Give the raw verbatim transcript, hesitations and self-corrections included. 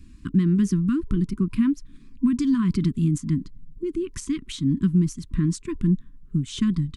Members of both political camps were delighted at the incident, with the exception of Missus Panstreppen, who shuddered.